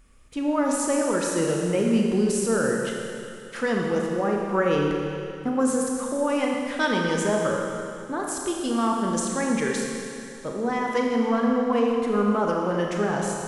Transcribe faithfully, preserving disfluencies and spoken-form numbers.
She wore a sailor suit of navy blue serge, trimmed with white braid, and was as coy and cunning as ever, not speaking often to strangers, but laughing and running away to her mother when addressed.